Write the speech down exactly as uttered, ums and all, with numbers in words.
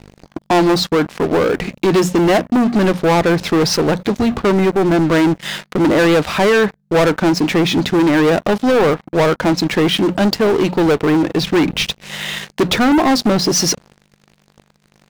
almost word for word. It is the net movement of water through a selectively permeable membrane from an area of higher water concentration to an area of lower water concentration until equilibrium is reached. The term osmosis is